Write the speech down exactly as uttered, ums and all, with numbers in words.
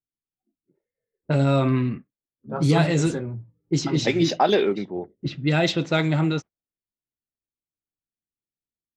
Ähm, ja, also ich, ich, eigentlich ich, alle irgendwo. Ich, ja, ich würde sagen, wir haben das